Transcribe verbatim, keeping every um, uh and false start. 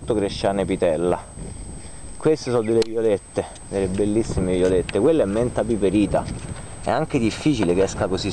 Cresciane pitella. Queste sono delle violette, delle bellissime violette. Quella è menta piperita, è anche difficile che esca così